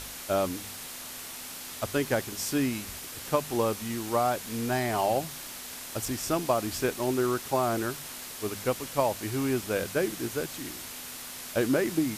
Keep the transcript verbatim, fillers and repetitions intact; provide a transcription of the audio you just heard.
Um, I think I can see a couple of you right now. I see somebody sitting on their recliner with a cup of coffee. Who is that? David, is that you? It may be